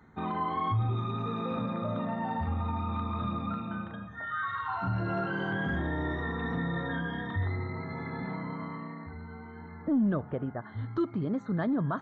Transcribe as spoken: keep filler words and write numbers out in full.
No, querida, tú tienes un año más